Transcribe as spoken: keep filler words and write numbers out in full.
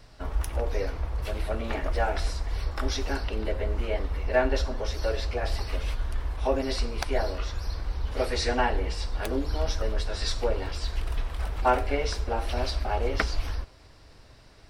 Ópera, polifonía, jazz, música independiente, grandes compositores clásicos, jóvenes iniciados, profesionales, alumnos de nuestras escuelas, parques, plazas, bares.